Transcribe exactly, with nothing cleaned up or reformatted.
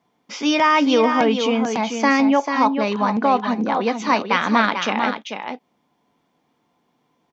師奶要去鑽石山喐學你搵個朋友一齊打麻雀